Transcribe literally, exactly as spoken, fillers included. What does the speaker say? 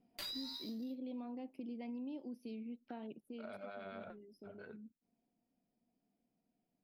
plus lire les mangas que les animés ou c'est juste pareil, c'est juste la façon Euh, de se le euh,